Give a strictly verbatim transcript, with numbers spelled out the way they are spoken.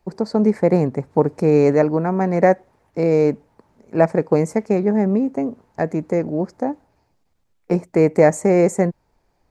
gustos son diferentes porque de alguna manera eh, la frecuencia que ellos emiten a ti te gusta, este, te hace sentir.